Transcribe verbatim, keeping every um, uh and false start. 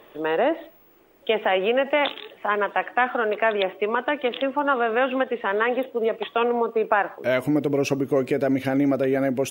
μέρες και θα γίνεται σε ανατακτά χρονικά διαστήματα και σύμφωνα βεβαίως με τις ανάγκες που διαπιστώνουμε ότι υπάρχουν. Έχουμε το προσωπικό και τα μηχανήματα για να υποστηρίξουμε